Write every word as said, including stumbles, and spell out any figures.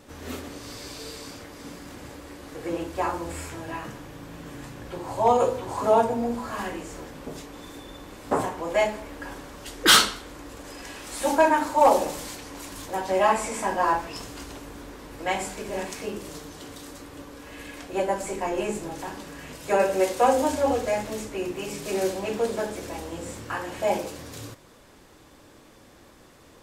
γλυκιά μου φορά, του, χώρου, του χρόνου μου χάριζω. Σ' αποδέχτηκα. Σου έκανα χώρο να περάσεις αγάπη μες στη γραφή για τα ψυχαλίσματα και ο εκλεκτός μας λογοτέχνης ποιητής κ. Νίκος Μπατζικανής αναφέρει